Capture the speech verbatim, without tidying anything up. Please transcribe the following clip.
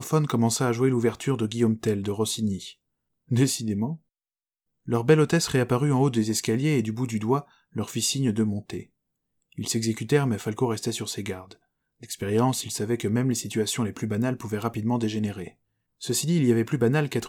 Fon commença à jouer l'ouverture de Guillaume Tell de Rossini. Décidément. Leur belle hôtesse réapparut en haut des escaliers et du bout du doigt leur fit signe de monter. Ils s'exécutèrent, mais Falco restait sur ses gardes. D'expérience, il savait que même les situations les plus banales pouvaient rapidement dégénérer. Ceci dit, il y avait plus banal qu'être